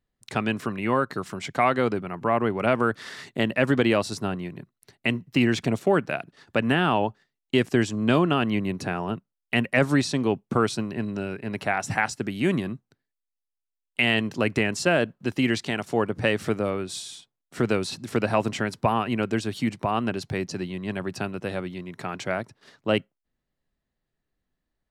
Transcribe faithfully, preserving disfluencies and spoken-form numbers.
come in from New York or from Chicago. They've been on Broadway, whatever. And everybody else is non-union. And theaters can afford that. But now, if there's no non-union talent and every single person in the in the cast has to be union, and like Dan said, the theaters can't afford to pay for those for those for the health insurance bond. You know, there's a huge bond that is paid to the union every time that they have a union contract. Like,